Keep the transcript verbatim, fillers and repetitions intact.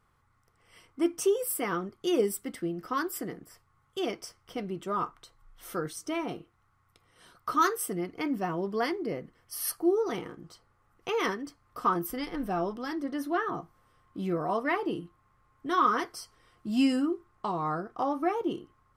The T sound is between consonants. It can be dropped. First day. Consonant and vowel blended. School and. And consonant and vowel blended as well. You're already. Not you are already.